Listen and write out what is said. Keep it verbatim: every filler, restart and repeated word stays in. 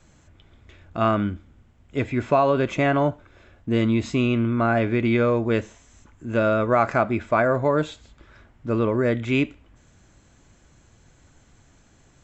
Um, if you follow the channel, then you've seen my video with the Rock Hobby Firehorse, the little red Jeep.